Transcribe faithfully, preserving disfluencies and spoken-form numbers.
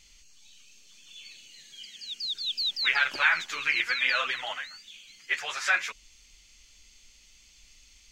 We had plans to leave in the early morning. It was essential.